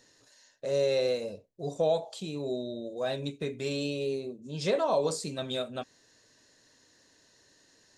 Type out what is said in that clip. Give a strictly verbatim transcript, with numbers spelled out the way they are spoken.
É, o rock, o, a M P B em geral, assim, na minha, na